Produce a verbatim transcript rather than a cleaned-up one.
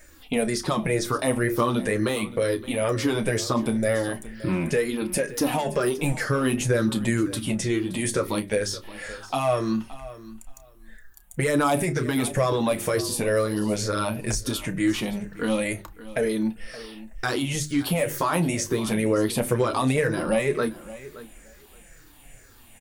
you know, these companies for every phone that they make, but, you know, I'm sure that there's something there mm. to, you know, to, to help uh, encourage them to do, to continue to do stuff like this. Um, but yeah, no, I think the biggest problem, like Feisty said earlier, was, uh, is distribution, really. I mean, uh, you just, you can't find these things anywhere except for what? On the internet, right? Like,